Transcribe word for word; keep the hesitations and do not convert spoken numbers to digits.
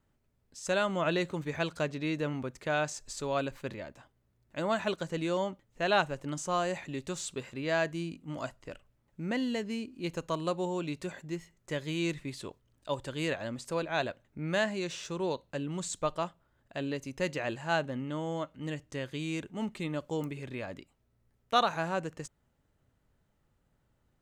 السلام عليكم في حلقة جديدة من بودكاست سوالف في الريادة. عنوان حلقة اليوم ثلاثة نصائح لتصبح ريادي مؤثر. ما الذي يتطلبه لتحدث تغيير في سوق أو تغيير على مستوى العالم؟ ما هي الشروط المسبقة التي تجعل هذا النوع من التغيير ممكن يقوم به الريادي؟ طرح هذا التس...